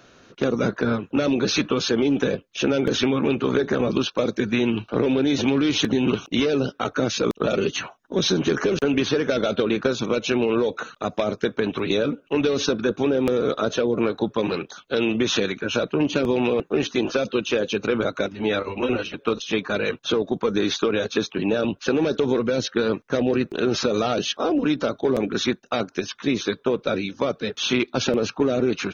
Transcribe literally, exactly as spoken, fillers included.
Chiar dacă n-am găsit o seminte și n-am găsit mormântul vechi, am adus parte din românismul lui și din el acasă la Râciu. O să încercăm în Biserica Catolică să facem un loc aparte pentru el, unde o să depunem acea urnă cu pământ în biserică. Și atunci vom înștiința tot ceea ce trebuie Academia Română și toți cei care se ocupă de istoria acestui neam, să nu mai tot vorbească că a murit în sălaj. A murit acolo, am găsit acte scrise, tot arivate și așa născut la Râciu.